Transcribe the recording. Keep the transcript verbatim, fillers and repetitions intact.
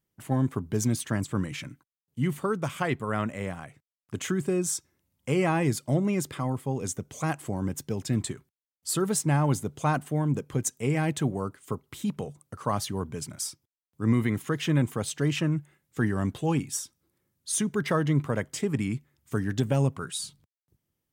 Platform for business transformation. You've heard the hype around A I. The truth is, A I is only as powerful as the platform it's built into. ServiceNow is the platform that puts A I to work for people across your business, removing friction and frustration for your employees, supercharging productivity for your developers,